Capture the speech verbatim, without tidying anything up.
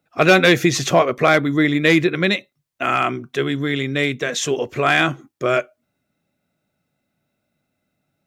I don't know if he's the type of player we really need at the minute. Um, do we really need that sort of player? But